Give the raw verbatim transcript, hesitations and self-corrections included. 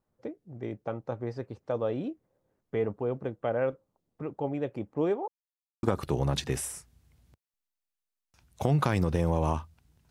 de tantas veces que he estado ahí, pero puedo preparar pr- comida que pruebo. 学と同じです。今回の電話は